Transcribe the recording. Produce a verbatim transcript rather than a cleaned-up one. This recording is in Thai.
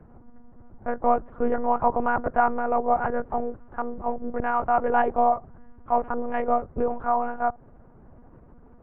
แต่ก็คือยังงอนเขาก็มาประจำนะเราก็อาจจะต้องทำเอาไปนาวตาไปไล่ก็เขาทำยังไงก็เรื่องของเขานะครับ